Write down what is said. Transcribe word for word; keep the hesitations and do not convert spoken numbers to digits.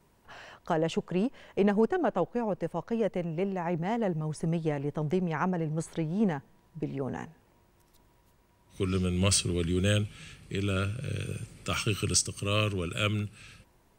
قال شكري إنه تم توقيع اتفاقية للعمالة الموسمية لتنظيم عمل المصريين باليونان. كل من مصر واليونان إلى تحقيق الاستقرار والأمن